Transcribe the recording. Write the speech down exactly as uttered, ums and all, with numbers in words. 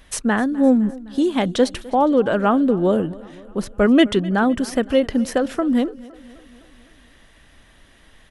This man whom he had just followed around the world was permitted now to separate himself from him?